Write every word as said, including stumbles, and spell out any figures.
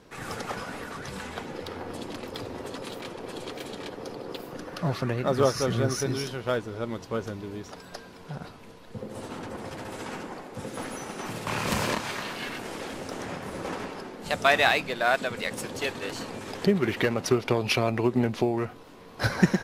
Oh, von da hinten. Also, hast du ein Sandwich? Scheiße, das haben wir zwei Sandwiches. Ja. Ich habe beide eingeladen, aber die akzeptieren nicht. Dem würde ich gerne mal zwölftausend Schaden drücken, dem Vogel.